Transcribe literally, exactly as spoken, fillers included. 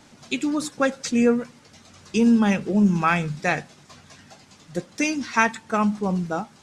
It was quite clear in my own mind that the thing had come from the